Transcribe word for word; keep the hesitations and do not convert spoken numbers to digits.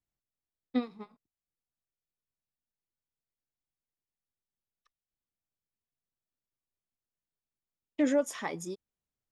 Мгм.就是说采集